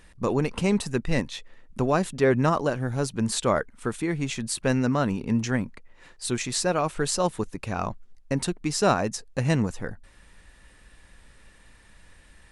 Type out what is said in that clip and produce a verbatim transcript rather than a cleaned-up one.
But when it came to the pinch, the wife dared not let her husband start, for fear he should spend the money in drink. So she set off herself with the cow, and took besides a hen with her.